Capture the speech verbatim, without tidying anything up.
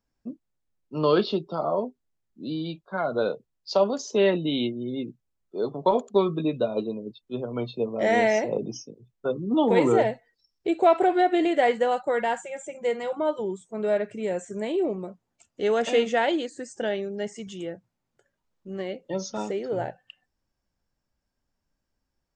noite e tal. E, cara, só você ali. E eu- qual a probabilidade, né, de realmente levarem a É, sério, assim? Tá pois nula. é. E qual a probabilidade dela acordar sem acender nenhuma luz quando eu era criança? Nenhuma. Eu achei É, já isso estranho nesse dia, né? Sei exato. lá.